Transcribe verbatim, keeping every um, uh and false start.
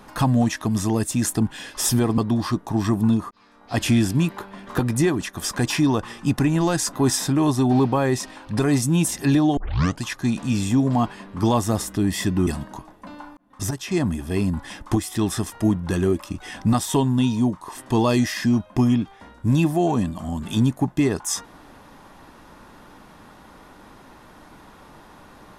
комочком золотистым свернодушек кружевных, а через миг, как девочка, вскочила и принялась сквозь слезы, улыбаясь, дразнить лиловой ниточкой изюма глазастую седуенку. Зачем Ивейн пустился в путь далекий, на сонный юг, в пылающую пыль? Не воин он и не купец.